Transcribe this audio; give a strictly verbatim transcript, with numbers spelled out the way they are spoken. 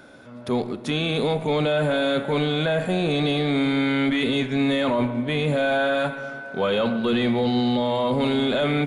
تؤتي أكلها كل حين بإذن ربها ويضرب الله الأمثال